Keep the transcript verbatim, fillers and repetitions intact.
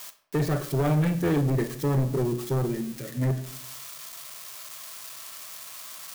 Es actualmente el director y productor de Internet.